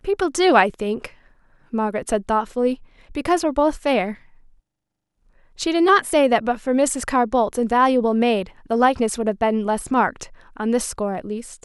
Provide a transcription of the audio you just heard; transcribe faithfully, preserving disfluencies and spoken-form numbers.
People do, I think, Margaret said thoughtfully, because we're both fair. She did not say that but for Missus Carr-Bolt's invaluable maid, the likeness would have been less marked, on this score at least.